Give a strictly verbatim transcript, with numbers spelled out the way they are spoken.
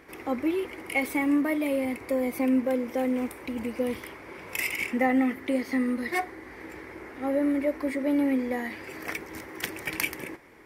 अभी असेंबल है तो असेंबल द नोटी बिगड़ द नोटी असेंबल। अभी मुझे कुछ भी नहीं मिल रहा है।